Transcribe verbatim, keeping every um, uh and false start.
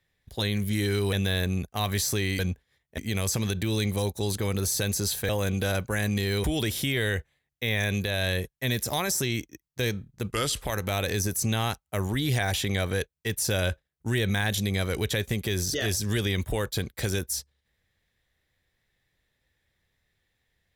plain view. And then obviously, and you know, some of the dueling vocals go into the Census Fail and uh, Brand New. Cool to hear. And uh, and it's honestly, the, the best part about it is it's not a rehashing of it. It's a reimagining of it, which I think is, yeah. is really important because it's,